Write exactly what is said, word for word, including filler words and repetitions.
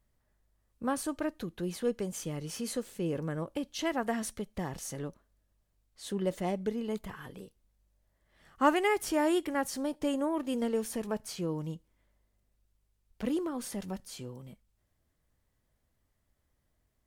Ma soprattutto i suoi pensieri si soffermano, e c'era da aspettarselo, sulle febbri letali. A Venezia Ignaz mette in ordine le osservazioni. Prima osservazione.